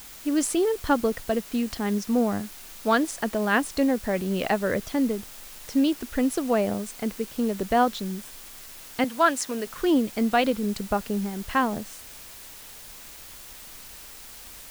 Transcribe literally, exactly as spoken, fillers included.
He was seen in public but a few times more, once at the last dinner party he ever attended, to meet the Prince of Wales and the King of the Belgians, and once when the Queen invited him to Buckingham Palace.